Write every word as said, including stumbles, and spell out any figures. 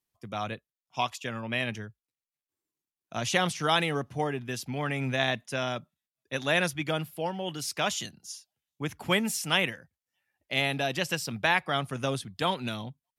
about it, Hawks general manager. Uh, Shams Charania reported this morning that uh, Atlanta's begun formal discussions with Quinn Snyder. And uh, just as some background for those who don't know,